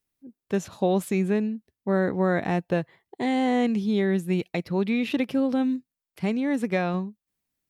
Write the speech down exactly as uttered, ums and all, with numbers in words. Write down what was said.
This whole season, we're we're at the, "And here's the I told you you shoulda killed him ten years ago."